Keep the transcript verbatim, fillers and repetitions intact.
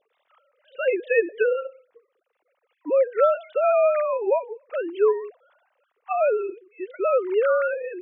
Sister, madrasah wong kayu al-Islamiyah